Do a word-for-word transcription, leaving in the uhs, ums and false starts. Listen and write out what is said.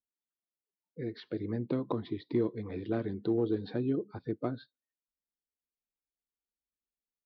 El experimento consistió en aislar en tubos de ensayo a cepas